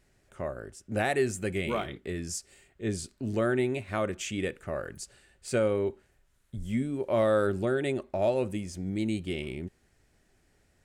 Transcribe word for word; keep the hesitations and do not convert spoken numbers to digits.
cards. That is the game, right. is is learning how to cheat at cards. So you are learning all of these mini games.